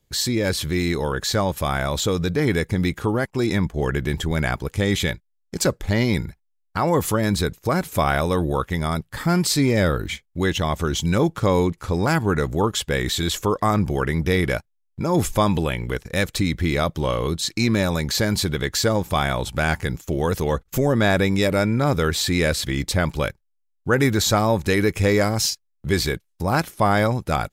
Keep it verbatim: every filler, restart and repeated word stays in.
C S V or Excel file so the data can be correctly imported into an application. It's a pain. Our friends at Flatfile are working on Concierge, which offers no-code collaborative workspaces for onboarding data. No fumbling with F T P uploads, emailing sensitive Excel files back and forth, or formatting yet another C S V template. Ready to solve data chaos? Visit flatfile dot